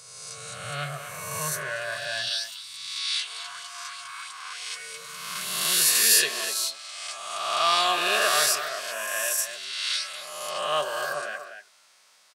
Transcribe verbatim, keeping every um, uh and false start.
Signals. Um,